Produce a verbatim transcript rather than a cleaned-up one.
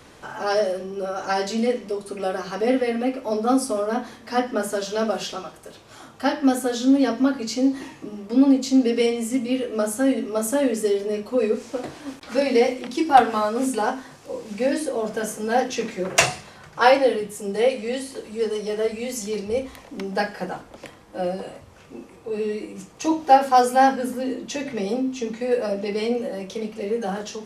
acile doktorlara haber vermek, ondan sonra kalp masajına başlamaktır. Kalp masajını yapmak için, bunun için bebeğinizi bir masa, masa üzerine koyup böyle iki parmağınızla göz ortasına çöküyoruz. Aynı ritimde yüz ya da yüz yirmi dakikada. Çok da fazla hızlı çökmeyin çünkü bebeğin kemikleri daha çok